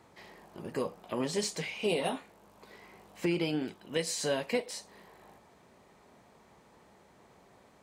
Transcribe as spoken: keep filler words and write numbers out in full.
And we've got a resistor here feeding this circuit,